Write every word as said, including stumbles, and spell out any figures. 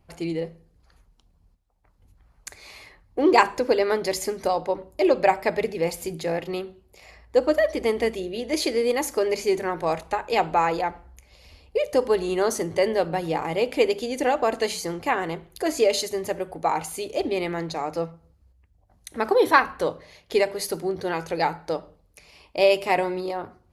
farti ridere. Un gatto vuole mangiarsi un topo e lo bracca per diversi giorni. Dopo tanti tentativi decide di nascondersi dietro una porta e abbaia. Il topolino, sentendo abbaiare, crede che dietro la porta ci sia un cane, così esce senza preoccuparsi e viene mangiato. «Ma come hai fatto?» chiede a questo punto un altro gatto. «Eh, caro mio,